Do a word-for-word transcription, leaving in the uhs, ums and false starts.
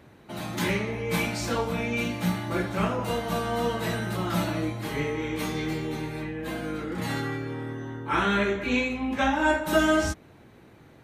Makes a week with trouble in my care. I think God does